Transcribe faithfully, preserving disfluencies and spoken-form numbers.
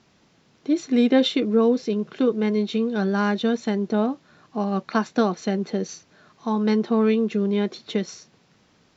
these leadership roles include managing a larger centre or a cluster of centres or mentoring junior teachers